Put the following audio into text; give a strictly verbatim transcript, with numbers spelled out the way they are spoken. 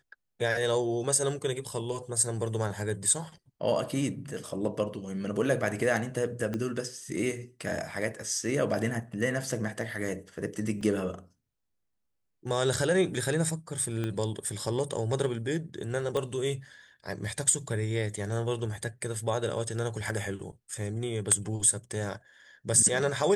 يعني لو مثلا ممكن اجيب خلاط مثلا برضو مع الحاجات دي، صح؟ اه اكيد الخلاط برضو مهم. انا بقول لك بعد كده يعني انت ابدا بدول بس ايه كحاجات اساسيه، وبعدين هتلاقي نفسك محتاج حاجات فتبتدي تجيبها بقى. ما اللي خلاني اللي خلاني افكر في البل... في الخلاط او مضرب البيض ان انا برضو ايه، ع- محتاج سكريات. يعني انا برضو محتاج كده في بعض الاوقات ان انا اكل حاجه حلوه، فاهمني؟ بسبوسه بتاع. بس يعني انا حاولت